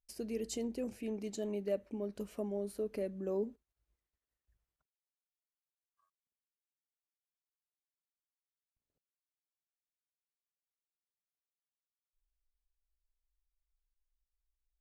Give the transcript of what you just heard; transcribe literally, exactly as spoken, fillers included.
Ho visto di recente un film di Johnny Depp molto famoso che è Blow.